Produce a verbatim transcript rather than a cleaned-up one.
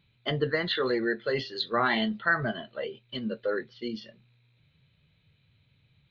and eventually replaces Ryan permanently in the third season.